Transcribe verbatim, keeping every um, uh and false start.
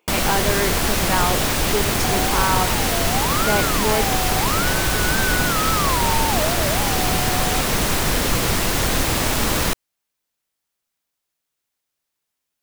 Other thing about moving to the cloud that would